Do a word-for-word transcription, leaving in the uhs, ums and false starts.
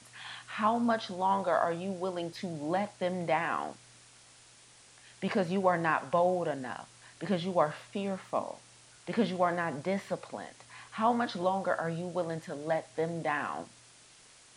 How much longer are you willing to let them down because you are not bold enough, because you are fearful, because you are not disciplined? How much longer are you willing to let them down